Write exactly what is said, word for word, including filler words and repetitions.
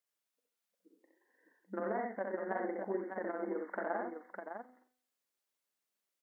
Nola esaten da leku izen hori euskaraz?